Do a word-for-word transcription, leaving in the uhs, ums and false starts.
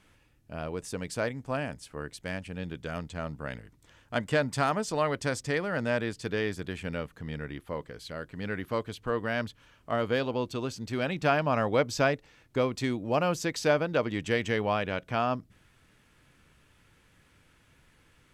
uh, with some exciting plans for expansion into downtown Brainerd. I'm Ken Thomas, along with Tess Taylor, and that is today's edition of Community Focus. Our Community Focus programs are available to listen to anytime on our website. Go to ten sixty-seven W J J Y dot com.